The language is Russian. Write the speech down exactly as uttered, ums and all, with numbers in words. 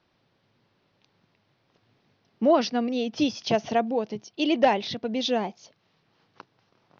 Можно мне идти сейчас работать или дальше побежать?